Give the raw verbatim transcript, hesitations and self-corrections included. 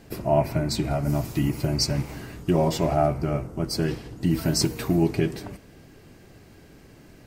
offense, you have enough defense, and you also have the, let's say, defensive toolkit